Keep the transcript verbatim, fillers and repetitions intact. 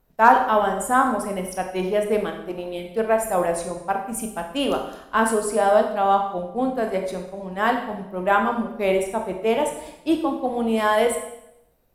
Tal, avanzamos en estrategias de mantenimiento y restauración participativa asociado al trabajo conjuntas de acción comunal con el programa Mujeres Cafeteras y con comunidades